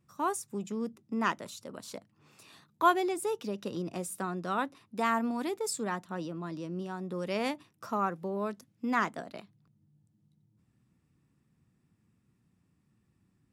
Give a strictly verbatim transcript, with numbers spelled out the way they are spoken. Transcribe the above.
خاص وجود نداشته باشه. قابل ذکره که این استاندارد در مورد صورت‌های مالی میان دوره کاربرد نداره.